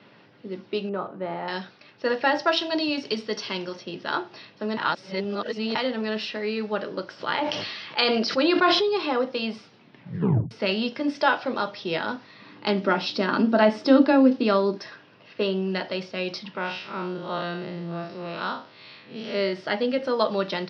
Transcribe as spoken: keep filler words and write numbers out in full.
There's a big knot there. So the first brush I'm going to use is the Tangle Teezer. So I'm going to ask it and I'm going to show you what it looks like. And when you're brushing your hair with these, say you can start from up here and brush down, but I still go with the old thing that they say to brush from um, is I think it's a lot more gentle.